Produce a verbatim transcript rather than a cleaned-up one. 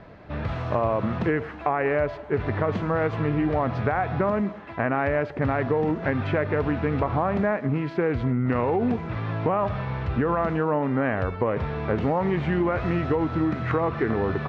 Um, if I ask, if the customer asks me he wants that done, and I ask, can I go and check everything behind that, and he says no, well, you're on your own there. But as long as you let me go through the truck and or the